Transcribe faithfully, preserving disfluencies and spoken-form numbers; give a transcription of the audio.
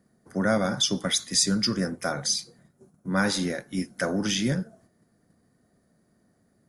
Incorporava supersticions orientals, màgia i teúrgia.